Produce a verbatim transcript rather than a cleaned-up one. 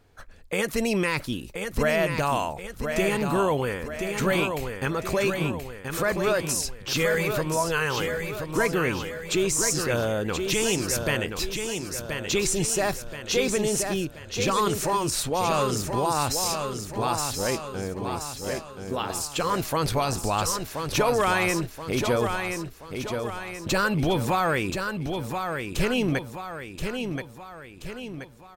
Anthony Mackie, Anthony Brad Mackie, Dahl, Anthony Dan Gerwin, Dan Drake, Gerwin, Emma Clayton, Gerwin, Fred Roots, Jerry Roots, from Long Island, Jerry from Gregory, Long Island, Jason, uh, no, James, James uh, Bennett, no, James Bennett, Jason Seth, Jay Vaninsky, Jean-Francois Blas, Blas, right? Uh, Blas, right? Blas, Jean-Francois Blas, Joe Ryan, hey Joe, hey Joe, John Boivari, John Boivari, Kenny McVary, Kenny McVary, Kenny McVary.